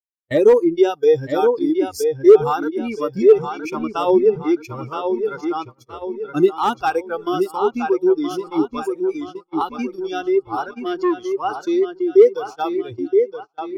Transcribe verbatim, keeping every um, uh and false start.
Arrow India બે હજાર ત્રેવીસ એ ભારતની વધી રહેલી ક્ષમતાઓની એક ક્ષમતાઓની દ્રષ્ટાંત અને આ કાર્યક્રમમાં સૌથી વધુ દેશોની ઉપસ્થિતિ આખી દુનિયાને ભારતમાં જે વિશ્વાસ છે તે દર્શાવી રહી છે।